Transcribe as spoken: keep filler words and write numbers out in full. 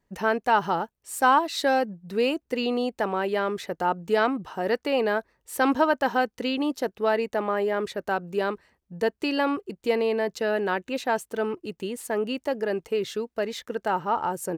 सिद्धान्ताः सा.श. द्वे त्रीणि तमायां शताब्द्यां भरतेन, सम्भवतः त्रीणि चत्वारि तमायां शताब्द्यां दत्तिलम् इत्यनेन च नाट्यशास्त्रम् इति सङ्गीतग्रन्थेषु परिष्कृताः आसन्।